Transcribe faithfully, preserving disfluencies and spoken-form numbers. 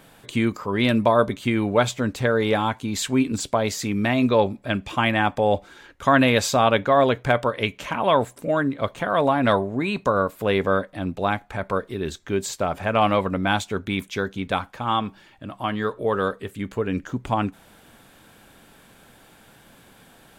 Korean barbecue, Western teriyaki, sweet and spicy, mango and pineapple, carne asada, garlic pepper, a California, a Carolina Reaper flavor, and black pepper. It is good stuff. Head on over to master beef jerky dot com, and on your order, if you put in coupon